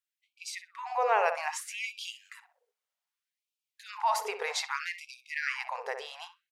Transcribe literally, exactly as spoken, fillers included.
che si oppongono alla dinastia Qing. Composti principalmente di operai e contadini,